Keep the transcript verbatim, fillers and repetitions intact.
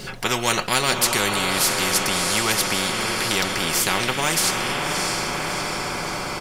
But the one I like to go and use is the U S B P M P sound device.